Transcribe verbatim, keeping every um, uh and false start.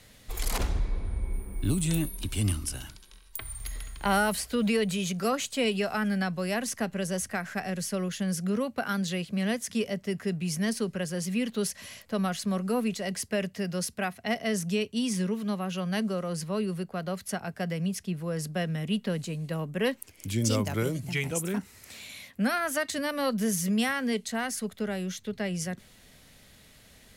Ludzie i pieniądze. A w studio dziś goście: Joanna Bojarska, prezeska H R Solutions Group, Andrzej Chmielecki, etyk biznesu, prezes Virtus, Tomasz Smorgowicz, ekspert do spraw E S G i zrównoważonego rozwoju, wykładowca akademicki W S B Merito. Dzień dobry. Dzień, Dzień dobry. dobry. Dzień dobry. No a zaczynamy od zmiany czasu, która już tutaj za